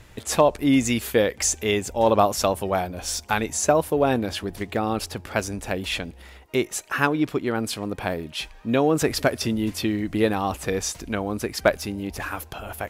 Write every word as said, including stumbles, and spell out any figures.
A top easy fix is all about self-awareness, and it's self-awareness with regards to presentation. It's how you put your answer on the page. No one's expecting you to be an artist, no one's expecting you to have perfect